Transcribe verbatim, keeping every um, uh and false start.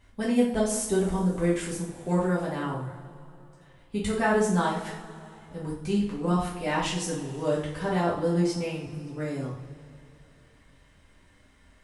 When he had thus stood upon the bridge for some quarter of an hour, he took out his knife, and with deep, rough gashes in the wood, cut out Lily's name from the rail.